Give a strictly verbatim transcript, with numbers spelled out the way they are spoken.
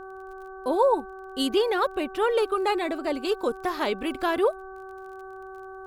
ఓ! ఇదేనా పెట్రోల్ లేకుండా నడవగలిగే కొత్త హైబ్రిడ్ కారు?